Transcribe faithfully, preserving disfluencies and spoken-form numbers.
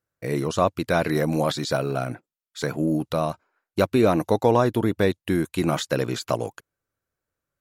Ei osaa pitää riemua sisällään. Se huutaa, ja pian koko laituri peittyy kinastelevista lokeista.